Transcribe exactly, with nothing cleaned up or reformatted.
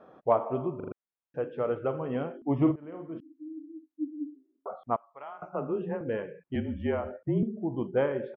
quatro do dez, sete horas da manhã, o Jubileu dos na Praça dos Remédios. E no dia cinco do dez,